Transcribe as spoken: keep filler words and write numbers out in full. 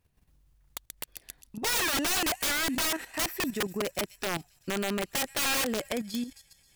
Bɔl la le anyigba hafi dzogoe etɔ̃ nɔnɔmetata la le edzi.